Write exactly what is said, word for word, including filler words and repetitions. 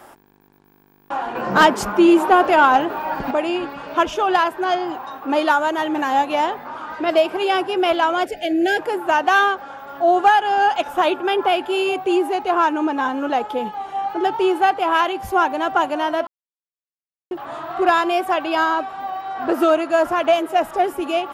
ਅੱਜ ਤੀਜ ਦਾ ਤਿਉਹਾਰ ਬੜੀ ਹਰਸ਼ੋਲਾਸ ਨਾਲ ਮਹਿਲਾਵਾਂ ਨਾਲ ਮਨਾਇਆ ਗਿਆ ਹੈ। मैं देख रही हाँ कि महिलावां च इन्ना क ज़्यादा ओवर एक्साइटमेंट है कि तीज के त्यौहार नूं मनाउण नूं लैके मतलब तीज का त्यौहार एक सुहागना भागना दा पुराने साडियां बजुर्ग साडे एंसैस्टर सीगे